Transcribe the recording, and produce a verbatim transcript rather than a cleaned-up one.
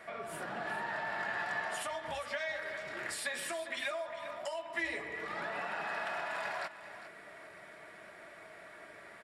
Son projet, c'est son bilan empire.